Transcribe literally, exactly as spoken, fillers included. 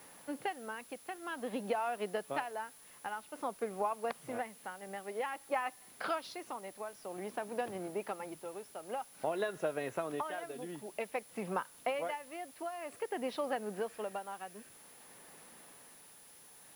Tellement, qui est tellement de rigueur et de ouais. talent. Alors, je ne sais pas si on peut le voir. Voici ouais. Vincent, le merveilleux. Il a, il a accroché son étoile sur lui. Ça vous donne une idée comment il est heureux, cet homme-là. On l'aime, ça, Vincent. On est fiers de lui. Beaucoup, effectivement. Et ouais. David, toi, est-ce que tu as des choses à nous dire sur le bonheur à deux?